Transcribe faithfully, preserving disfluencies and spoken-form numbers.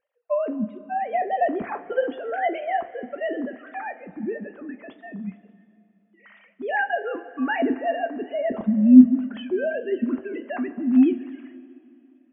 Und äh, ja, Melanie, hast du denn schon meine erste brennende Frage zu Wirbellogiker stellen möchtest? Ja, also, meine Pferde haben bisher ja noch nie geschwört, ich wusste mich damit nie